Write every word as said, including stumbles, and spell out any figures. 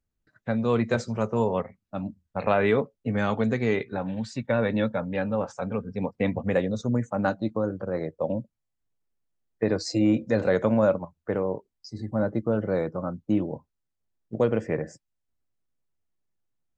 Ando ahorita hace un rato por la, mu- la radio y me he dado cuenta que la música ha venido cambiando bastante en los últimos tiempos. Mira, yo no soy muy fanático del reggaetón, pero sí del reggaetón moderno, pero sí soy fanático del reggaetón antiguo. ¿Tú cuál prefieres?